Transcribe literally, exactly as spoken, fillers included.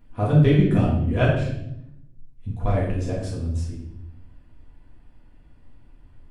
"Haven't they begun yet?" inquired His Excellency.